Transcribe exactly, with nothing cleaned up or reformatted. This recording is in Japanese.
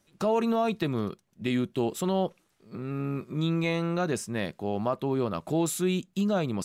代わりのアイテムでいうとそのん人間がですねこうまとうような香水以外にも